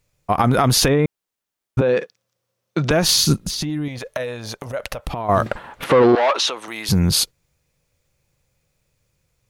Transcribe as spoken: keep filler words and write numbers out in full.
I'm I'm saying that this series is ripped apart for lots of reasons.